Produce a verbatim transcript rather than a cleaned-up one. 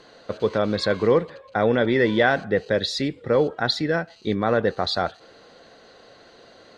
Potamessagror a una vida ja de per si prou àcida i mala de passar.